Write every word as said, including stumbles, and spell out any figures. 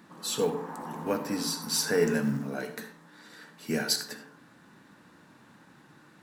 So, what is Salem like? He asked.